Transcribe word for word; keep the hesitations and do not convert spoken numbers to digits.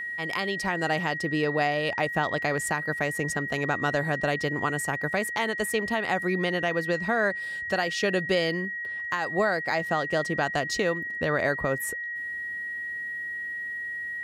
And anytime that I had to be away, I felt like I was sacrificing something about motherhood that I didn't want to sacrifice. And at the same time, every minute I was with her that I should have been at work, I felt guilty about that too. There were air quotes